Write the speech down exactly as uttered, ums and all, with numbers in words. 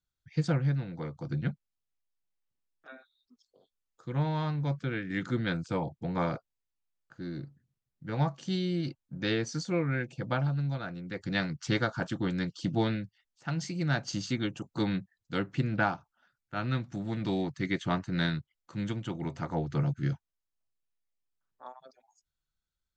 해설해 놓은 거였거든요. 그러한 것들을 읽으면서 뭔가 그 명확히 내 스스로를 개발하는 건 아닌데 그냥 제가 가지고 있는 기본 상식이나 지식을 조금 넓힌다라는 부분도 되게 저한테는 긍정적으로 다가오더라고요.